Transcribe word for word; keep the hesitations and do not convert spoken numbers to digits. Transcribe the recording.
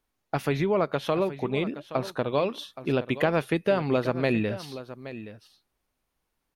Afegiu a la cassola el conill, els caragols i la picada feta amb les ametlles.